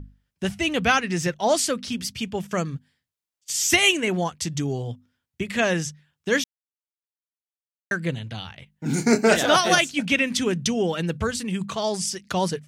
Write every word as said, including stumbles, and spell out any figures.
the thing about it is it also keeps people from saying they want to duel because there's they're gonna die. It's yeah, not it's, like you get into a duel and the person who calls calls it